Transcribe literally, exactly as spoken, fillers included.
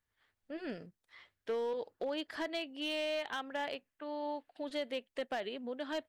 হুম। তো ওইখানে গিয়ে আমরা একটু খুঁজে দেখতে পারি, মনে হয়